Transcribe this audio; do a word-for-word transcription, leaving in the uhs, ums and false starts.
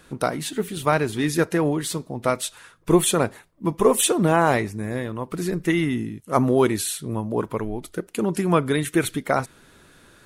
Tá, isso eu já fiz várias vezes e até hoje são contatos profissionais. Profissionais, né? Eu não apresentei amores, um amor para o outro, até porque eu não tenho uma grande perspicácia.